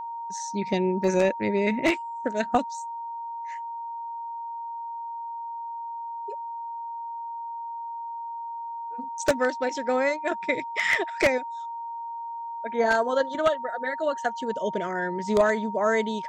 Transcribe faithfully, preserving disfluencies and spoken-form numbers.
You can visit maybe if it helps. It's the first place you're going? Okay. Okay. Okay, yeah. Well then you know what? America will accept you with open arms. You are you've already